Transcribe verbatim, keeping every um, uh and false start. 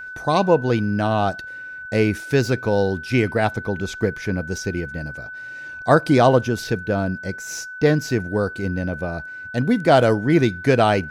probably not a physical, geographical description of the city of Nineveh. Archaeologists have done extensive work in Nineveh, and we've got a really good idea